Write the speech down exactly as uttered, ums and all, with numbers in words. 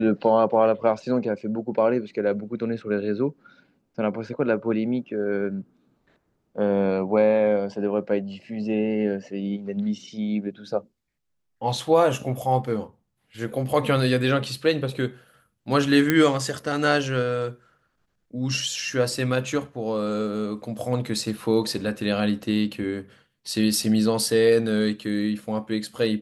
de, par rapport à la première saison qui a fait beaucoup parler parce qu'elle a beaucoup tourné sur les réseaux. T'en as pensé quoi de la polémique euh, euh, ouais, ça devrait pas être diffusé, euh, c'est inadmissible et tout ça. En soi, je comprends un peu, hein. Je comprends qu'il y en a, il y a des gens qui se plaignent parce que moi, je l'ai vu à un certain âge euh, où je suis assez mature pour euh, comprendre que c'est faux, que c'est de la télé-réalité, que c'est c'est mis en scène, euh, et qu'ils font un peu exprès.